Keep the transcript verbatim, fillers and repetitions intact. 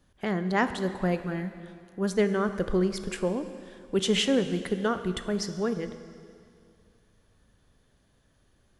And after the quagmire, was there not the police patrol, which assuredly could not be twice avoided?